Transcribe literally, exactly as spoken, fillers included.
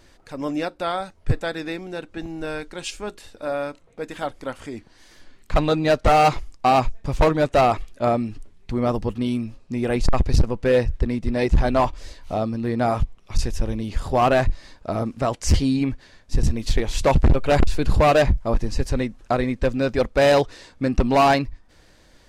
Canlyniad da, pedair i ddim yn erbyn uh, Gresford, uh, be di'ch argraff chi? Canlyniad da a perfformiad da. Um, Dwi'n meddwl bod ni'n ni reit hapus efo be dyn ni wedi wneud heno, um, yn lŷn â sut ar ni chwarae um, fel tîm, sut ar ni trio stopio Gresford chwarae, a wedyn sut ar ni, ar ni defnyddio'r bêl, mynd ymlaen.